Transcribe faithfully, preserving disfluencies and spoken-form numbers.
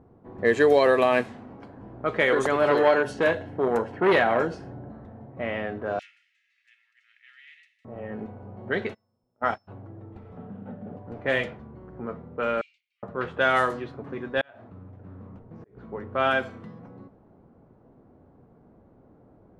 Here's your water line. Okay, First we're going to let our water set for three hours and uh, and drink it. All right. Okay, come up. Uh, our first hour, we just completed that. six forty-five.